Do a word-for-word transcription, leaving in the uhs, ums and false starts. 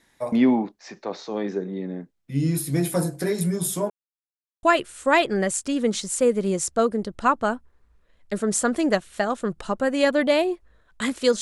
mil situações ali, né? Isso, em vez de fazer três mil sons. Quite frightened that Stephen should say that he has spoken to Papa, and from something that fell from Papa the other day, I feel